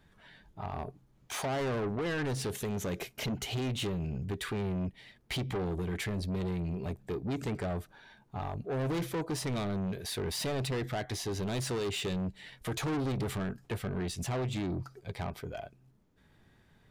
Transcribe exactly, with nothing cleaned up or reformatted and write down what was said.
uh, prior awareness of things like contagion between people that are transmitting, like that we think of, um, or are they focusing on sort of sanitary practices and isolation for totally different different reasons? How would you account for that?